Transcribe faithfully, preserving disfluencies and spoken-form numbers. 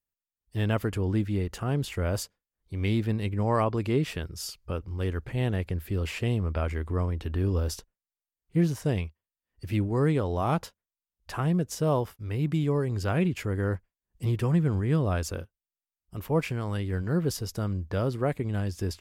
In an effort to alleviate time stress, you may even ignore obligations, but later panic and feel shame about your growing to-do list. Here's the thing. If you worry a lot, time itself may be your anxiety trigger and you don't even realize it. Unfortunately, your nervous system does recognize this